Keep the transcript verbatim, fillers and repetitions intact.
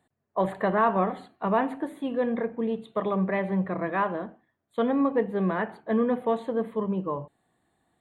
Els cadàvers, abans que siguen recollits per l'empresa encarregada, són emmagatzemats en una fossa de formigó.